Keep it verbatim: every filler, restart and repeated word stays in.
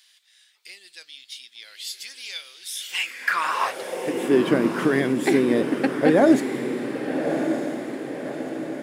In the W T V R studios. Thank God. They're trying to cram sing it. I mean, that was